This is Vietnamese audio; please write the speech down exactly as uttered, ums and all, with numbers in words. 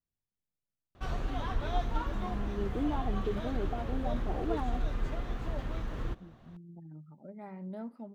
Vì lý do hành trình của người ta cũng gian khổ quá. Nào hỏi ra nếu không